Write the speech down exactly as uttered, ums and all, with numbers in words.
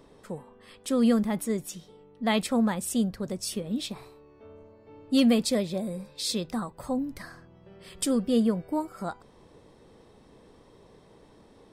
父主用他自己来充满信徒的全人，因为这人是道空的，主便用光和